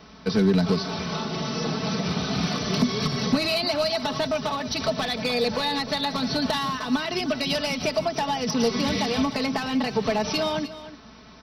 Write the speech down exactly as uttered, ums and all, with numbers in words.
hacer bien las cosas. Muy bien, les voy a pasar por favor chicos para que le puedan hacer la consulta a Marvin, porque yo le decía cómo estaba de su lesión, sabíamos que él estaba en recuperación.